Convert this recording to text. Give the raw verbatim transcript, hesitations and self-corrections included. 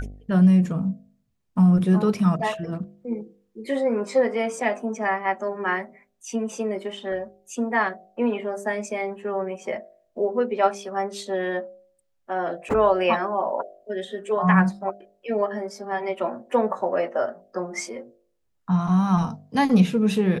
的那种，嗯，我觉得都挺好但是，吃的。嗯，就是你吃的这些馅儿听起来还都蛮清新的，就是清淡。因为你说三鲜猪肉那些，我会比较喜欢吃，呃，猪肉莲藕或者是猪肉大葱，因为我很喜欢那种重口味的东西。啊，那你是不是